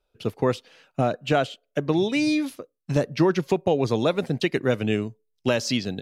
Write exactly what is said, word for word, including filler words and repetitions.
Of course, uh, Josh, I believe that Georgia football was eleventh in ticket revenue last season.